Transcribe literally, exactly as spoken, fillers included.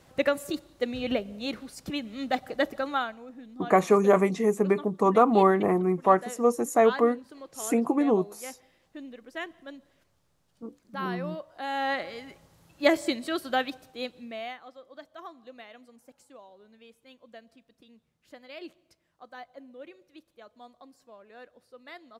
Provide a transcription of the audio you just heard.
det kan sitte mye lenger hos kvinnen. Dette kan være noe hun har... O cachorro já vem te receber com todo amor, né? Não importa se você saiu por cinco minutos. hundre prosent, men det er jo... Uh, jeg synes jo også det er viktig med... Altså, og dette handler jo mer om sånn seksualundervisning og den type ting generelt. At det er enormt viktig at man ansvarliggjør også menn. At